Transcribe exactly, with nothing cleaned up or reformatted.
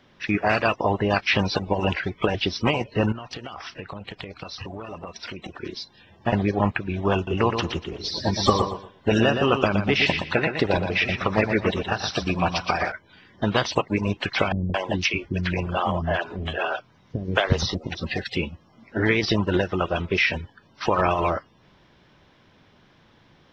If you add up all the actions and voluntary pledges made, they're not enough. They're going to take us to well above three degrees. And we want to be well below two degrees. And so the level of ambition, collective ambition from everybody has to be much higher. And that's what we need to try and achieve between now and uh, Paris twenty fifteen. Raising the level of ambition for our